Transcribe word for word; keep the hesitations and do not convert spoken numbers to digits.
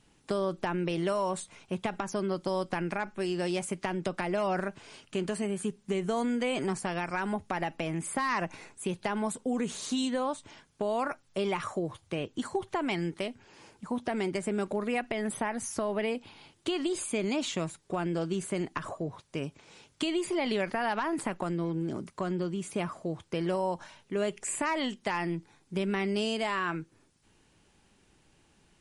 todo tan veloz, está pasando todo tan rápido y hace tanto calor, que entonces decís, ¿de dónde nos agarramos para pensar si estamos urgidos por el ajuste? Y justamente, justamente se me ocurría pensar sobre qué dicen ellos cuando dicen ajuste. ¿Qué dice La Libertad Avanza cuando, cuando dice ajuste? Lo, lo exaltan de manera